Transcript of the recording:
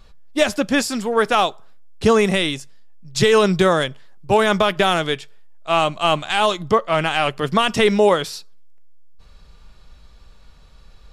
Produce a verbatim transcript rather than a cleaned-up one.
Yes, the Pistons were without Killian Hayes, Jalen Duren, Bojan Bogdanovic, um, um, Alec, Bur- uh, not Alec Burks, Monte Morris.